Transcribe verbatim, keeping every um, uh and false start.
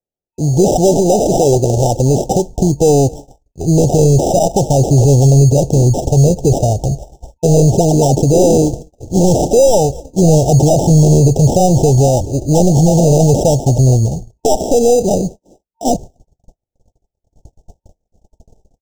this wasn't necessarily going to happen. This took people making sacrifices over many decades to make this happen. And then so now today, we're still, you know, addressing many of the concerns of the women's movement and the suffrage movement. Absolutely.